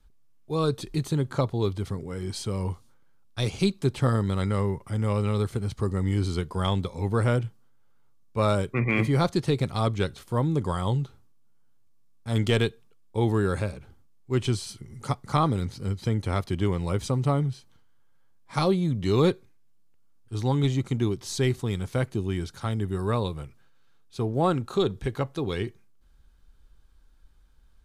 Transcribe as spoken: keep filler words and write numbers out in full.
Well, it's it's in a couple of different ways. So I hate the term, and I know I know another fitness program uses it, ground to overhead. But mm-hmm. if you have to take an object from the ground and get it over your head, which is co- common a thing to have to do in life sometimes, how you do it, as long as you can do it safely and effectively, is kind of irrelevant. So one could pick up the weight,